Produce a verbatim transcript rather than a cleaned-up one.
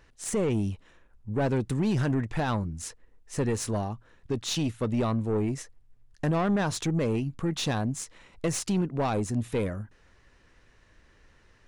Say, rather three hundred pounds, said Islah, the chief of the envoys, and our master may, perchance, esteem it wise and fair.